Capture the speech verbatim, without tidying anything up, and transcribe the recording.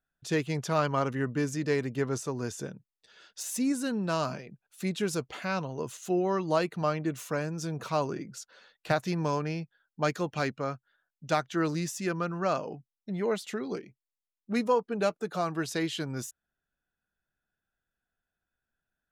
taking time out of your busy day to give us a listen. Season nine features a panel of four like-minded friends and colleagues, Kathy Money, Michael Pipa, Doctor Alicia Monroe, and yours truly. We've opened up the conversation this